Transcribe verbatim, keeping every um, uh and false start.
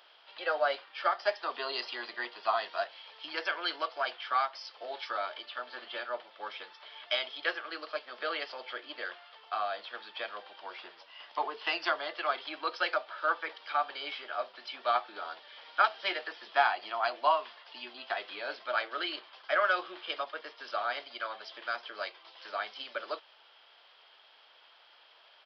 you know, like, Trox X Nobilius here is a great design, but he doesn't really look like Trox Ultra in terms of the general proportions, and he doesn't really look like Nobilius Ultra either, uh, in terms of general proportions. But with Fangs Armantinoid, he looks like a perfect combination of the two Bakugan. Not to say that this is bad, you know, I love the unique ideas, but I really, I don't know who came up with this design, you know, on the Spin Master, like, design team, but it looked